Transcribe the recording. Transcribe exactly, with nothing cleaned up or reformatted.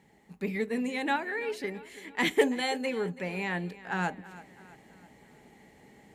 bigger than the inauguration. And then they were banned. Uh,